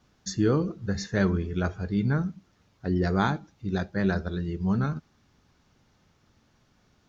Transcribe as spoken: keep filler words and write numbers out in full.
A continuació, desfeu-hi la farina, el llevat i la pela de la llimona.